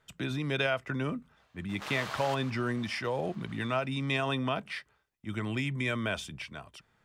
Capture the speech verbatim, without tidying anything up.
It's busy mid-afternoon. Maybe you can't call in during the show. Maybe you're not emailing much. You can leave me a message now. It's